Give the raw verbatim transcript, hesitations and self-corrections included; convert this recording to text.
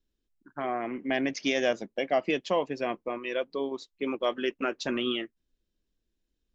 हाँ, मैनेज किया जा सकता है, काफी अच्छा ऑफिस है आपका, मेरा तो उसके मुकाबले इतना अच्छा नहीं है।